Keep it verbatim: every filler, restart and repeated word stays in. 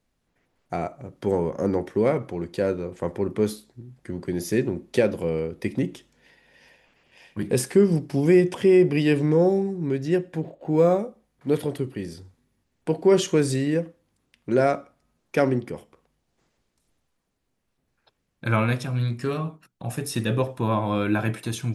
à, pour un emploi, pour le cadre, enfin pour le poste que vous connaissez, donc cadre euh, technique. Oui. Est-ce que vous pouvez très brièvement me dire pourquoi notre entreprise? Pourquoi choisir la Carmine Corp? Alors la Carmine Corp, en fait, c'est d'abord pour avoir euh, la réputation